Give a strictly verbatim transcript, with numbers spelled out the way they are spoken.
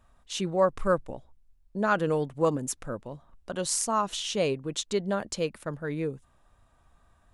She wore purple, not an old woman's purple, but a soft shade which did not take from her youth.